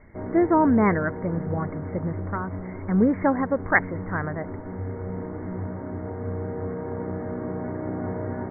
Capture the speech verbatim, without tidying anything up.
There's all manner of things wanted, said Miss Pross, and we shall have a precious time of it.